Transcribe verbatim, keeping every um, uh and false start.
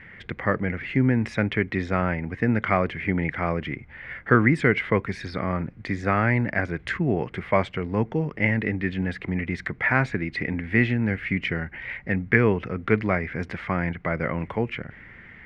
Department of Human-Centered Design within the College of Human Ecology. Her research focuses on design as a tool to foster local and indigenous communities' capacity to envision their future and build a good life as defined by their own culture.